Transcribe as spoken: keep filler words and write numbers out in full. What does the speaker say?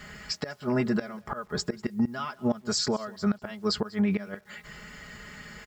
definitely did that on purpose. They did not want the Slargs and the Pangolins working together.